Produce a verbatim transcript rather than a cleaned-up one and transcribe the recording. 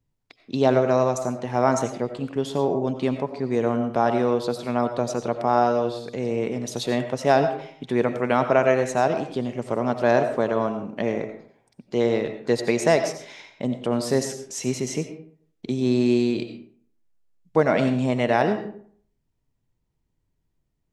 y ha logrado bastantes avances. Creo que incluso hubo un tiempo que hubieron varios astronautas atrapados eh, en la estación espacial y tuvieron problemas para regresar, y quienes lo fueron a traer fueron eh, de, de SpaceX. Entonces, sí, sí, sí. Y bueno, en general,